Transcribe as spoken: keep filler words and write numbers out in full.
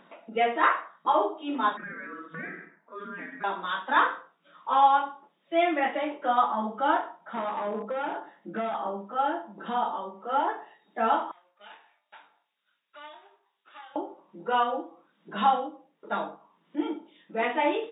जैसा औ की मात्रा मात्रा और सेम वैसे क औकर, ख औकर, ग औकर, घ औकर, ट औकर, क, ख, ग, घ, त। हम्म वैसा ही